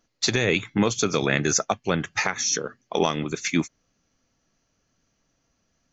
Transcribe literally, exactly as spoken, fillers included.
Today, most of the land is upland pasture, along with a few